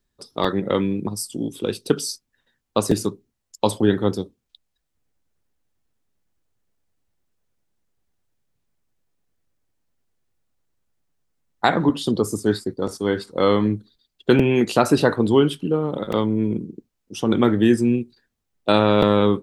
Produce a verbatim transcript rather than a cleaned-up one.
tragen. Ähm, hast du vielleicht Tipps, was ich so ausprobieren könnte? Ah, ja, gut, stimmt, das ist wichtig, da hast du recht. Ähm, ich bin ein klassischer Konsolenspieler, ähm, schon immer gewesen. Äh,